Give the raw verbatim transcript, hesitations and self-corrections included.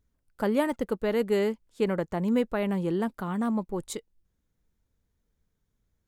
கல்யாணத்துக்கு பிறகு என்னோட தனிமைப் பயணம் எல்லாம் காணாம போச்சு.